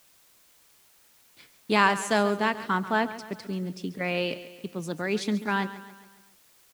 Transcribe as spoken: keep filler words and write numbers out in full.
Yeah, so that conflict between the Tigray People's Liberation Front